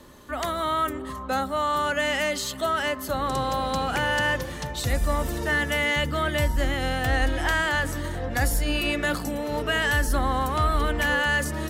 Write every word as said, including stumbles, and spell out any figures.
بهار عشق و اطاعت، شکفتن گل دل از نسیم خوب از آن است.